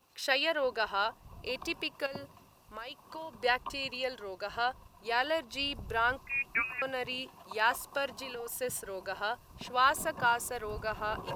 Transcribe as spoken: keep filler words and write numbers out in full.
क्षयरोगः, atypical mycobacterial रोगः, allergy, ब्रांकोपल्मोनरी यास्पर्जिलोसिस रोगः, श्वासकासरोगः